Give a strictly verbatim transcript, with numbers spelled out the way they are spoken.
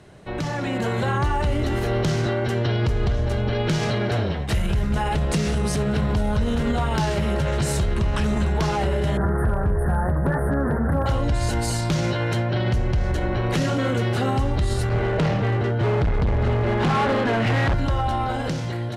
Buried alive, paying my dues in the morning light, super glued wide and tongue-tied, wrestling ghosts, pillar to post, heart in a headlock.